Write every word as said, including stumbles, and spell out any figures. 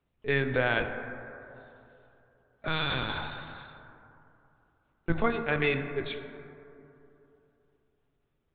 in that uh, the question, I mean, it's